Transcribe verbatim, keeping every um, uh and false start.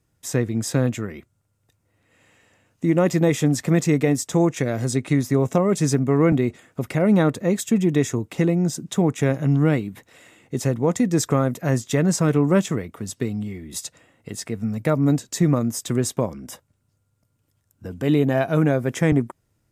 saving surgery. The United Nations Committee Against Torture has accused the authorities in Burundi of carrying out extrajudicial killings, torture and rape. It said what it described as genocidal rhetoric was being used. It's given the government two months to respond. The billionaire owner of a chain of